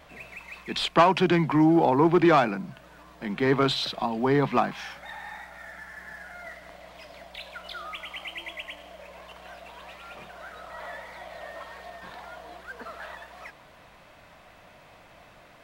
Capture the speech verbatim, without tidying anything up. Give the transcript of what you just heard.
It sprouted and grew all over the island and gave us our way of life.